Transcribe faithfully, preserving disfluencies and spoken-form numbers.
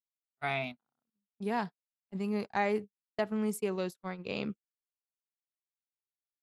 Right. Yeah, I think I I definitely see a low scoring game.